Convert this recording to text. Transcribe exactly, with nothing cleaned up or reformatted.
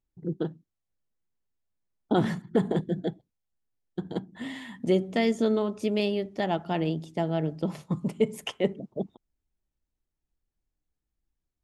絶対その地名言ったら彼行きたがると思うんですけど。